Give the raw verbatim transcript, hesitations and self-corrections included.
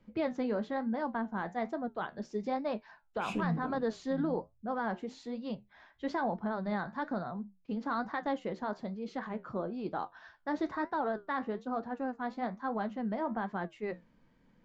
变成有些人没有办法在这么短的时间内转换他们的思路，没有办法去适应。就像我朋友那样，他可能平常他在学校成绩是还可以的，但是他到了大学之后，他就会发现他完全没有办法去